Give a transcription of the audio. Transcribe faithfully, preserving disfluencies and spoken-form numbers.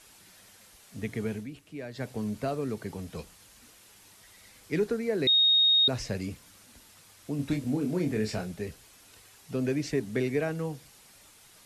de que Berbisky haya contado lo que contó. El otro día leí a Lázari un tuit muy, muy interesante, donde dice: Belgrano